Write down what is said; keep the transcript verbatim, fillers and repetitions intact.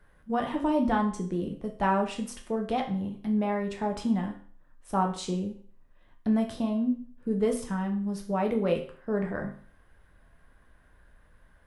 "What have I done to thee, that thou shouldst forget me and marry Troutina?" sobbed she, and the king, who this time was wide awake, heard her.